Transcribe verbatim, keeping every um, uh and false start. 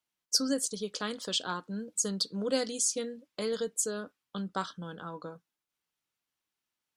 Zusätzliche Kleinfischarten sind Moderlieschen, Elritze und Bachneunauge.